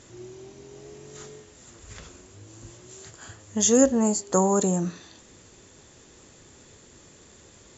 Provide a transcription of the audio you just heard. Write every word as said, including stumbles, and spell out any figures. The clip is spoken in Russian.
жирные истории